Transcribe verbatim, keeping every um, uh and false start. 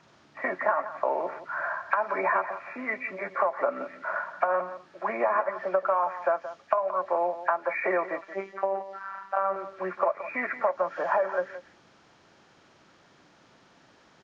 two councils, and we have huge new problems. Um, we are having to look after vulnerable and the shielded people. Um, we've got huge problems with homelessness.